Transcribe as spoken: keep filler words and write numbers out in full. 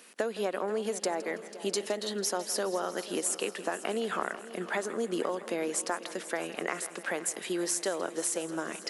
Though he had only his dagger, he defended himself so well that he escaped without any harm, and presently the old fairy stopped the fray and asked the prince if he was still of the same mind.